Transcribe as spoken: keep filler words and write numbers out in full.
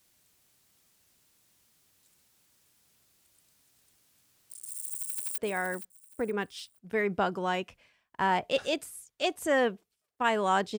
They are pretty much very bug-like. Uh, it it's it's a phylogeny